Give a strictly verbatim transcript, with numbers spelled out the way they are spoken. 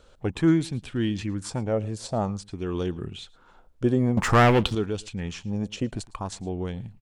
By twos and threes he would send out his sons to their labors, bidding them travel to their destination in the cheapest possible way.